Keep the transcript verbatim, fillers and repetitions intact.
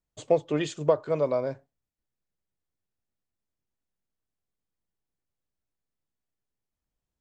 Os pontos turísticos bacanas lá, né?